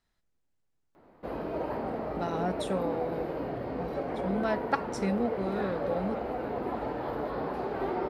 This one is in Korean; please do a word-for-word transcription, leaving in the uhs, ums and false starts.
맞아. 맞아. 정말 딱 제목을 너무